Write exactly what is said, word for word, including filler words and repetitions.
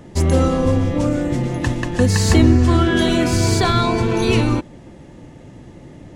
The simplest sound you